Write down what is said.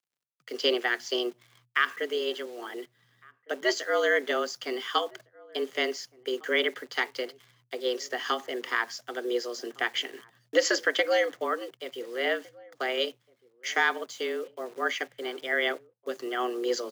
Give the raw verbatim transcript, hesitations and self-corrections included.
containing vaccine after the age of one, but this earlier dose can help infants be greater protected against the health impacts of a measles infection. This is particularly important if you live, play, travel to, or worship in an area with known measles